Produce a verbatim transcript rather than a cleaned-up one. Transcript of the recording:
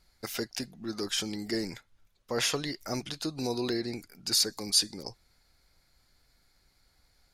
effective reduction in gain, partially amplitude modulating the second signal.